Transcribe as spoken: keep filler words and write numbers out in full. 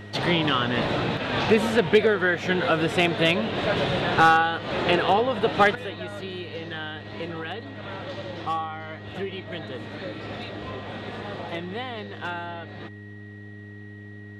screen on it. This is a bigger version of the same thing, uh, and all of the parts that you see in, uh, in red are three D printed. And then uh,